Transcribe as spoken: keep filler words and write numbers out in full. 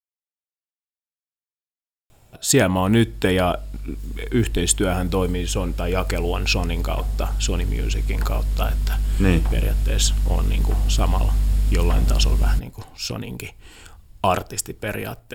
Siellä mä oon nyt ja yhteistyöhän toimii Son, tai jakelu on Sonin kautta, Sony Musicin kautta, että niin. Periaatteessa on niin kuin samalla jollain tasolla vähän niin kuin Soninkin artisti periaatteessa.